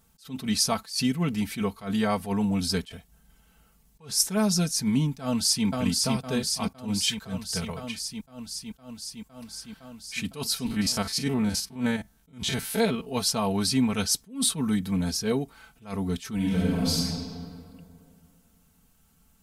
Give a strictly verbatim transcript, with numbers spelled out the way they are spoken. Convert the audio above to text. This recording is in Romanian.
Sfântul Isaac Sirul din Filocalia, volumul zece. Păstrează-ți mintea în simplitate atunci când te rogi. Și tot Sfântul Isaac Sirul ne spune în ce fel o să auzim răspunsul lui Dumnezeu la rugăciunile noastre.